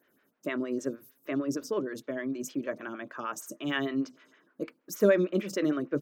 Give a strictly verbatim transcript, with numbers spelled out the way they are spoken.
families of families of soldiers bearing these huge economic costs. And like, so I'm interested in like